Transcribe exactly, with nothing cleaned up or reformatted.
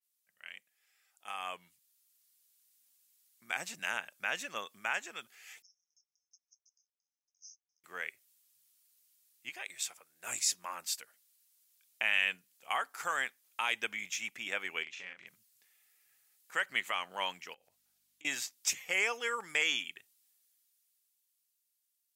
right? Um, imagine that. Imagine a, imagine a, great. You got yourself a nice monster. And our current I W G P heavyweight champion, correct me if I'm wrong, Joel, is tailor-made